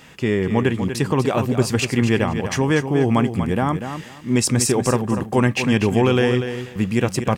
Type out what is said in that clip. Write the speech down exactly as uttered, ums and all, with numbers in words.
k moderní psychologii, ale vůbec veškerým vědám o člověku, humanitním vědám. My jsme si opravdu konečně dovolili vybírat si